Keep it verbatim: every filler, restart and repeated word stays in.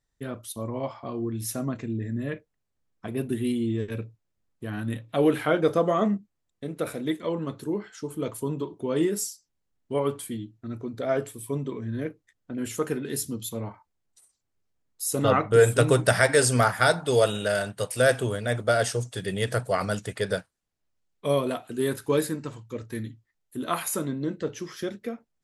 فيها بصراحة، والسمك اللي هناك حاجات غير. يعني أول حاجة طبعا، أنت خليك أول ما تروح شوف لك فندق كويس واقعد فيه. أنا كنت قاعد في فندق هناك، أنا مش فاكر الاسم بصراحة، بس أنا طب قعدت في انت فندق. كنت حاجز مع حد ولا انت طلعت وهناك بقى شفت دنيتك وعملت كده؟ آه لا، ديت كويس أنت فكرتني. الأحسن إن أنت تشوف شركة